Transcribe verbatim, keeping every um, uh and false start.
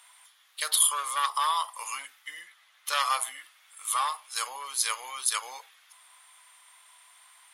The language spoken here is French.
quatre-vingt-un rue U Taravu, vingt, zéro zéro zéro